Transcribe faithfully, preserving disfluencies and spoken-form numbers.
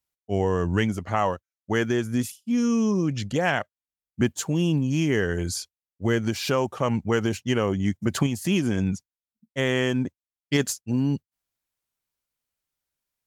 or Rings of Power, where there's this huge gap between years where the show come, where there's, you know, you between seasons, and it's